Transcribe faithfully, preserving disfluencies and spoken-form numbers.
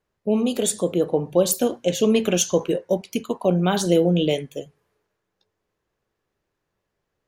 Un microscopio compuesto es un microscopio óptico con más de un lente.